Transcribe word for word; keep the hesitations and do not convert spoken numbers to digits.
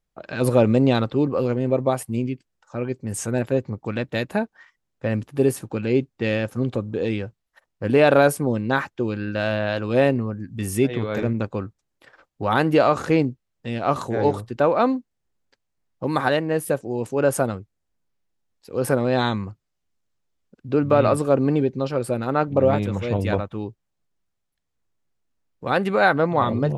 اصغر مني على طول، اصغر مني باربع سنين. دي اتخرجت من السنه اللي فاتت من الكليه بتاعتها، كانت بتدرس في كليه آه، فنون تطبيقيه، اللي هي الرسم والنحت والالوان وال- بالزيت ايوه ايوه. والكلام ده كله. وعندي اخين، آه، اخ ايوه واخت توأم، هم حاليا لسه في في اولى ثانوي، في اولى ثانويه عامه. دول بقى امم. الاصغر مني ب اتناشر سنه، انا اكبر واحد في جميل ما شاء اخواتي الله. على طول. وعندي بقى عمام وعمات